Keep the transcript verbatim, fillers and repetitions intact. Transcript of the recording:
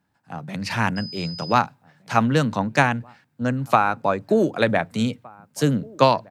แบงก์ชาตินั่นเองแต่ว่าทำเรื่องของการเงินฝากปล่อยกู้อะไรแบบนี้ซึ่งก็